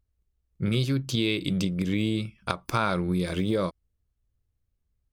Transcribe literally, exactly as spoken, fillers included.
Ng'icco tye i digri apar wi aryo.